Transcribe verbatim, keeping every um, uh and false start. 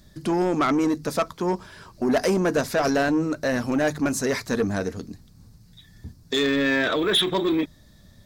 مع مين اتفقتوا ولأي مدى فعلا هناك من سيحترم هذه الهدنة؟ أولا شو فضل من